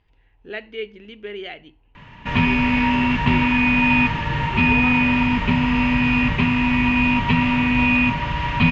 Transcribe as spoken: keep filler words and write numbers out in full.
laddeji Liberia ɗi.